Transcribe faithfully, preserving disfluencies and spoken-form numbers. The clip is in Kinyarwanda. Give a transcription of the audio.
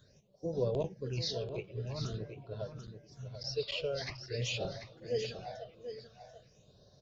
Kuba wakoreshejwe imibonano ku gahato (sexual pressure)